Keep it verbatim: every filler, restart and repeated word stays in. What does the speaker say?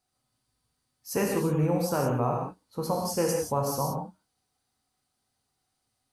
seize rue Léon Salva, soixante-seize, trois cents,